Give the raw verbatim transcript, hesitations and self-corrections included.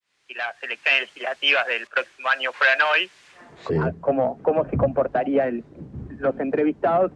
si las elecciones legislativas del próximo año fueran hoy, sí. cómo, cómo se comportarían los entrevistados